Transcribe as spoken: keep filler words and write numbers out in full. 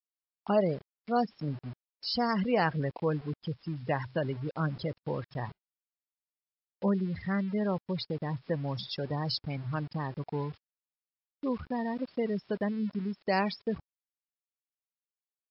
آره، راست میگی. شهری عقل کل بود که سیزده سالگی آنکت پر کرد. اولی خنده را پشت دست مشت شدهش پنهان کرد و گفت دختره رو فرستادن انگلیس درس بخونه.